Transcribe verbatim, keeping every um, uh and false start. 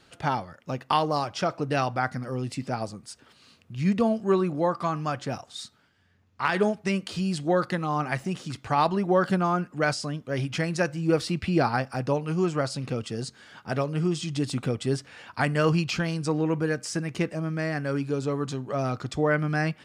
power, like a la Chuck Liddell back in the early two thousands. You don't really work on much else. I don't think he's working on, I think he's probably working on wrestling, right? He trains at the U F C P I. I don't know who his wrestling coach is. I don't know who his jiu-jitsu coach is. I know he trains a little bit at Syndicate M M A. I know he goes over to uh, Couture M M A.